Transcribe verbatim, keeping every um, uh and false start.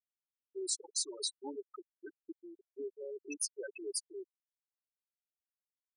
There's also a school of its graduate school.